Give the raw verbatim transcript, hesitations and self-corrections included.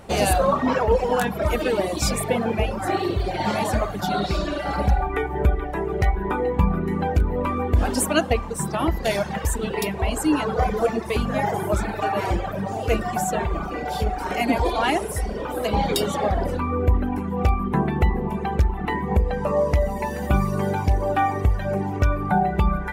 Just all, all over everywhere. It's just been amazing, amazing opportunity. I just want to thank the staff. They are absolutely amazing, and we wouldn't be here if it wasn't for them. Thank you so much. And our clients, thank you as well.